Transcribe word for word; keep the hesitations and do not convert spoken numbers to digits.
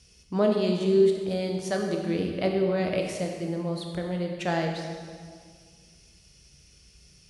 Money is used in some degree everywhere except in the most primitive tribes.